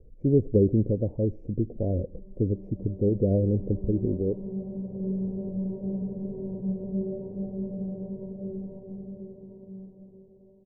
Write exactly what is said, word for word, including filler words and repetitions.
She was waiting till the house should be quiet so that she could go down and complete her work.